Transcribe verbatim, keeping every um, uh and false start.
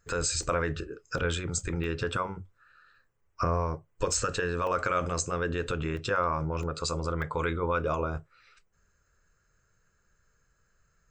teda si spraviť režim s tým dieťaťom. A v podstate veľakrát nás navedie to dieťa a môžeme to samozrejme korigovať, ale